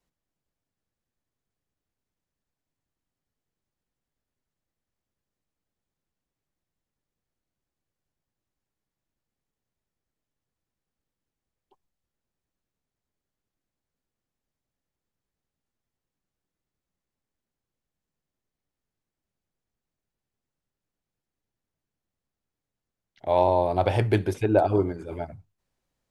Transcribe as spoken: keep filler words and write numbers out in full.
اه انا بحب البسله قوي من زمان.